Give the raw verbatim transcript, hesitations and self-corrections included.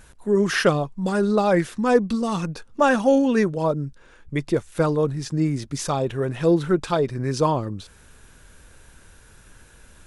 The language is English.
Grusha, my life, my blood, my holy one! Mitya fell on his knees beside her and held her tight in his arms.